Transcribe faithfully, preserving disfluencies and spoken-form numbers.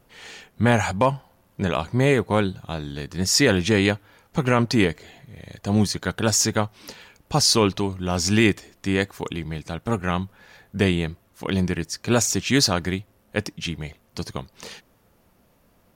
Merħba, nilqak miegħi wkoll għal din is-sija li ġejja programm tiegħek ta' mużika klassika, passoltu l-għażliet tiegħek fuq l-email tal-programm dejjem fuq l-indirizz klassiċi u sagri at gmail dot com.